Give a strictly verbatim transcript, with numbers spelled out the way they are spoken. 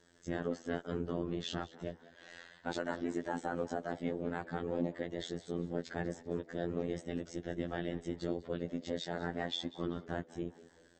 ția în două mii șapte. Așadar, vizita s-a anunțat a fi una canonică, deși sunt voci care spun că nu este lipsită de valențe geopolitice și ar avea și conotații